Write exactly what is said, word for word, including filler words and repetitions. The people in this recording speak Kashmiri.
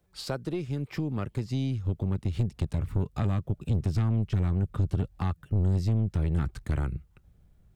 صدر ہند چھُ مرکزی حکومت ہند کہِ طرفہٕ علاقُک انتظام چلاونہٕ خٲطرٕ اکھ نٲظِم تعینات کران۔